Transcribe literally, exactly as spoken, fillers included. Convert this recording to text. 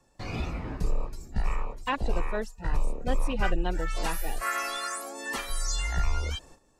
After the first pass, let's see how the numbers stack up.